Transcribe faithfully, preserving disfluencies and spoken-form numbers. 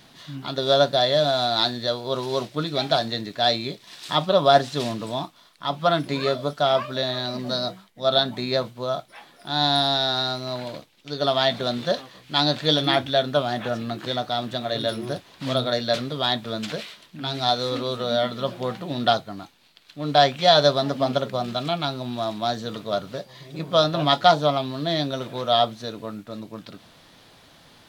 அந்த விதைக்காயை அஞ்சு ஒரு ஒரு குழிக்கு வந்து அஞ்சு அஞ்சு காய் அப்புறம் வரித்து கொண்டுவோம். அப்புறம் டிஎஃப்பு காப்பில் இந்த உரம் டிஎஃப்பு இதுக்கெல்லாம் வாங்கிட்டு வந்து நாங்கள் கீழே நாட்டிலேருந்து வாங்கிட்டு வரணும். கீழே காமிச்சங்கடையிலேருந்து உரக்கடையிலேருந்து வாங்கிட்டு வந்து நாங்கள் அது ஒரு ஒரு இடத்துல போட்டு உண்டாக்கணும். உண்டாக்கி அதை வந்து பந்தலுக்கு வந்தோன்னா நாங்கள் ம மகசூலுக்கு வருது. இப்போ வந்து மக்காச்சோளம்னு எங்களுக்கு ஒரு ஆஃபீஸர் கொண்டுட்டு வந்து கொடுத்துருக்கு.